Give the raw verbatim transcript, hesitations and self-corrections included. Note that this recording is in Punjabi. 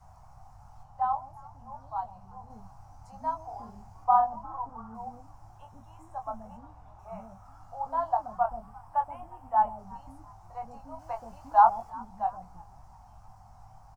ਡਾਊਨ ਸਿੰਡਰੋਮ ਵਾਲੇ ਲੋਕ ਜਿਨ੍ਹਾਂ ਕੋਲ ਵਾਧੂ ਕ੍ਰੋਮੋਸੋਮ ਇੱਕੀ ਸਮੱਗਰੀ ਹੁੰਦੀ ਹੈ ਉਹਨਾਂ ਲਗਭਗ ਕਦੇ ਵੀ ਡਾਇਬੀਟੀਜ਼ ਰੈਟੀਨੋਪੈਥੀ ਪ੍ਰਾਪਤ ਨਹੀਂ ਕਰਦੇ।